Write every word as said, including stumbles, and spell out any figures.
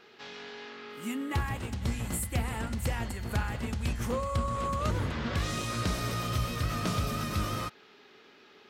United we stand, and divided we crawl.